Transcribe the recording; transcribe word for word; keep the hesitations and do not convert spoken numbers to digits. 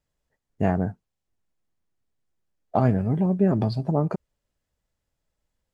Yani aynen öyle abi ya. Ben zaten Ankara